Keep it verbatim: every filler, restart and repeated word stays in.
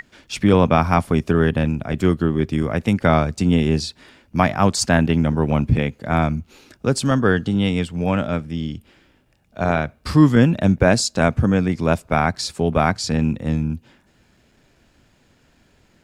spiel about halfway through it, and I do agree with you. I think uh, Ding Ye is my outstanding number one pick. Um, let's remember, Ding Ye is one of the uh, proven and best uh, Premier League left backs, full backs in in.